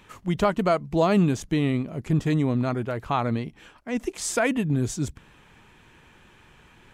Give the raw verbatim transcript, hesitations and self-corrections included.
We talked about blindness being a continuum, not a dichotomy. I think sightedness is